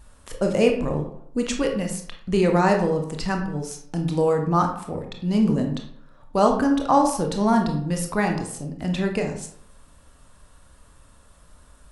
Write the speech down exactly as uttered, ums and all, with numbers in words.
of April, which witnessed the arrival of the Temples and Lord Montfort in England, welcomed also to London Miss Grandison and her guests.